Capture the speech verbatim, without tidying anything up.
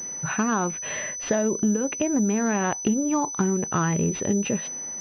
have. So look in the mirror in your own eyes and just